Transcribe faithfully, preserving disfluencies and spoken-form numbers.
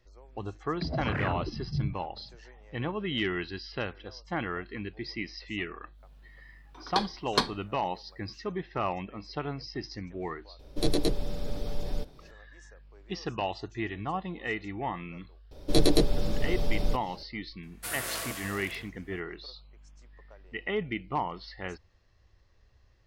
or the first standardized system bus, and over the years it served as standard in the P C sphere. Some slots of the bus can still be found on certain system boards. I S A bus appeared in nineteen eighty-one as an eight bit bus using X T generation computers. The eight bit bus has